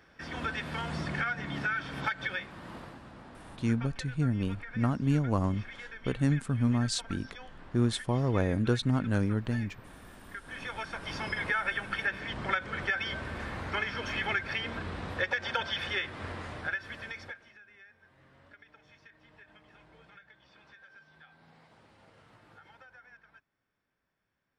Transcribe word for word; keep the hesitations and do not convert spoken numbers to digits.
You but to hear me, not me alone, but him for whom I speak, who is far away and does not know your danger.